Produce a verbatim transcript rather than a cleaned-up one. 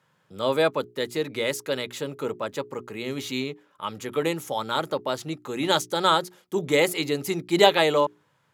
नव्या पत्त्याचेर gas connection करपाच्या प्रक्रियेविशीं आमचेकडेन फोनार तपासणी करिनासतनाच तूं गॅस एजन्सींत कित्याक आयलो?